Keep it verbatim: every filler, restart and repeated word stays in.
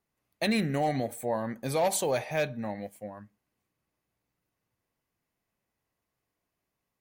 Any normal form is also a head normal form.